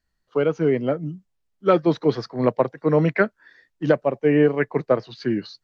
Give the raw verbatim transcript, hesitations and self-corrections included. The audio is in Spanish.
Fuera se ven la- las dos cosas, como la parte económica y la parte de recortar subsidios.